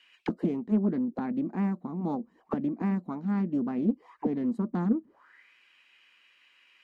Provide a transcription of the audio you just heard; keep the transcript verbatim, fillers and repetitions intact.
thực hiện theo quy định tại điểm A khoản một và điểm A khoản hai điều bảy Nghị định số tám